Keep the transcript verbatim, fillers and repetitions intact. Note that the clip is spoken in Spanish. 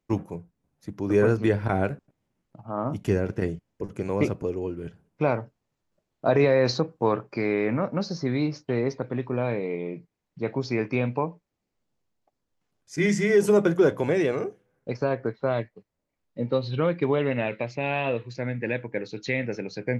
truco. Si ¿Pero por pudieras qué? viajar y Ajá. quedarte ahí, porque no vas a Sí, poder volver. claro. Haría eso porque no, no sé si viste esta película eh, Jacuzzi del Tiempo. Sí, sí, es una película de comedia, ¿no? Exacto, exacto. Entonces, ¿no? Que vuelven al pasado, justamente a la época de los ochentas, de los setenta